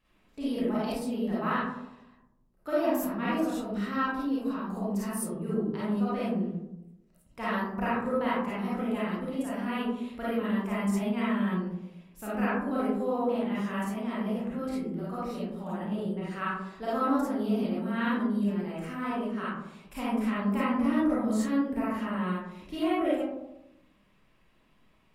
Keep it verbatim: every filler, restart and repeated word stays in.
ดี หรือว่า เอช ดี แต่ว่าก็ยังสามารถที่จะชมภาพที่มีความคมชัดสูงอยู่อันนี้ก็เป็นการปรับรูปแบบการให้บริการเพื่อที่จะให้ปริมาณการใช้งานสำหรับผู้บริโภคเนี่ยนะคะใช้งานได้อย่างทั่วถึงแล้วก็เพียงพอนั่นเองนะคะแล้วก็นอกจากนี้เห็นได้ว่ามันมีหลายๆค่ายเลยค่ะแข่งขันกันด้านโปรโมชั่นราคาที่ให้บริ